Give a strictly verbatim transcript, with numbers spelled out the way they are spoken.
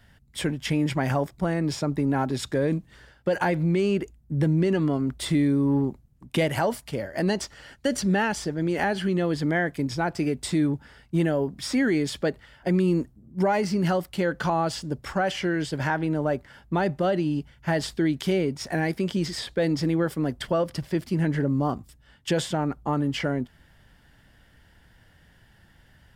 sort of change my health plan to something not as good. But I've made the minimum to get health care. And that's that's massive. I mean, as we know as Americans, not to get too, you know, serious, but I mean, rising healthcare costs, the pressures of having to, like, my buddy has three kids, and I think he spends anywhere from like twelve to fifteen hundred a month just on, on insurance.